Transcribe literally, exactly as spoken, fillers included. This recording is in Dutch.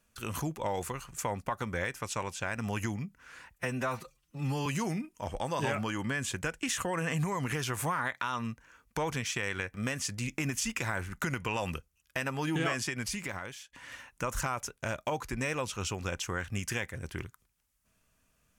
er een groep over van pak een beet, wat zal het zijn, een miljoen. En dat miljoen, of anderhalf ja. miljoen mensen, dat is gewoon een enorm reservoir aan potentiële mensen die in het ziekenhuis kunnen belanden. En een miljoen ja. mensen in het ziekenhuis, dat gaat uh, ook de Nederlandse gezondheidszorg niet trekken natuurlijk.